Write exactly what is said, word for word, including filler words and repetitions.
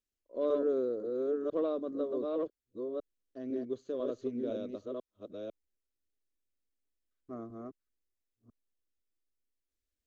और अ, थोड़ा मतलब दो एंगल गुस्से वाला सीन भी आया था। हदाया। हाँ हाँ।